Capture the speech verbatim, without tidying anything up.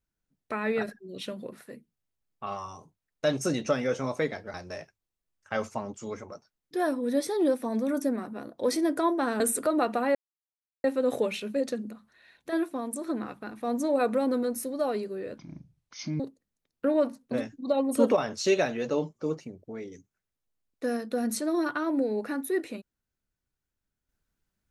八月份的生活费。啊，但你自己赚一个生活费感觉还累，还有房租什么的。对，我觉得现在觉得房租是最麻烦的。我现在刚把刚把八月份的伙食费挣到，但是房租很麻烦，房租我还不知道能不能租到一个月的。对，新如果我都对，租不到鹿特丹，租短期感觉都都挺贵的。对，短期的话，阿姆我看最便宜